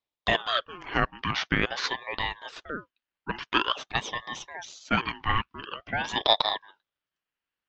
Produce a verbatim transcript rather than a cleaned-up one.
Tomaten haben die spanische Modernismus und der Expressionismus seinen Werken Impulse ergeben.